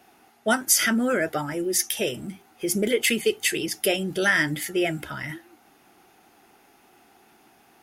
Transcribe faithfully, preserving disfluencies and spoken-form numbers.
Once Hammurabi was king, his military victories gained land for the empire.